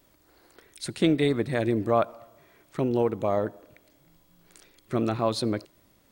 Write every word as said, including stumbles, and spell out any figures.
So King David had him brought from Lodabar, from the house of Mach